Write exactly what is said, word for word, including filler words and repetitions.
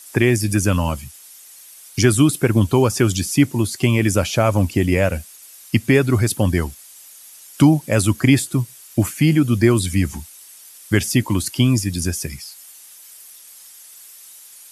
treze, dezenove. Jesus perguntou a seus discípulos quem eles achavam que ele era, e Pedro respondeu: Tu és o Cristo, o Filho do Deus vivo. Versículos quinze e dezesseis.